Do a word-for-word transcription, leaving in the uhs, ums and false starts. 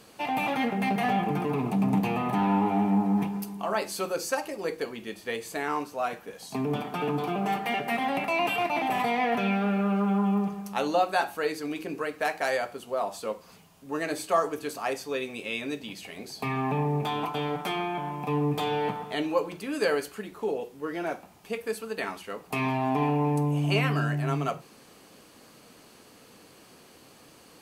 All right, so the second lick that we did today sounds like this. I love that phrase, and we can break that guy up as well. So we're going to start with just isolating the A and the D strings. And what we do there is pretty cool. We're going to pick this with a downstroke, hammer, and I'm going to